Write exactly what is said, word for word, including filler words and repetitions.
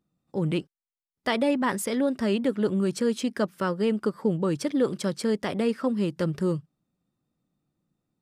ổn định. Tại đây bạn sẽ luôn thấy được lượng người chơi truy cập vào game cực khủng bởi chất lượng trò chơi tại đây không hề tầm thường.